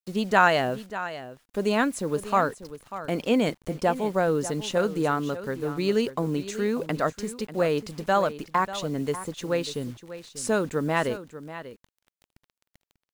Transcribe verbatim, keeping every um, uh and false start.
did he die of? For the answer was heart, and in it the devil rose and showed the onlooker the really only true and artistic way to develop the action in this situation. So dramatic.